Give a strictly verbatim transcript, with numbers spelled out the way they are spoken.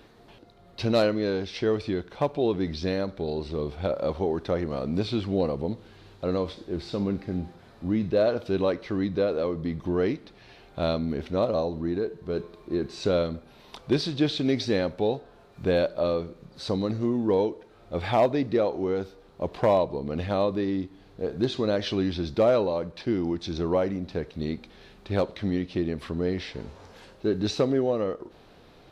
Tonight I'm going to share with you a couple of examples of, of what we're talking about, and this is one of them. I don't know if, if someone can read that. If they'd like to read that, that would be great. Um, if not, I'll read it. But it's um, this is just an example that of someone who wrote of how they dealt with a problem and how they. Uh, this one actually uses dialogue too, which is a writing technique to help communicate information. Does somebody want to